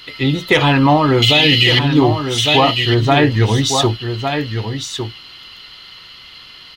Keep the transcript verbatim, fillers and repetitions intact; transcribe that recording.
littéralement le val du Rio, soit le val du ruisseau. Le val du ruisseau.